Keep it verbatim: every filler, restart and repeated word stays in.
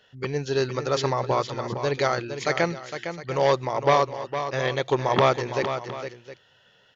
بننزل المدرسة مع بعض، لما بنرجع السكن بنقعد مع بعض، آه، ناكل مع بعض، نذاكر.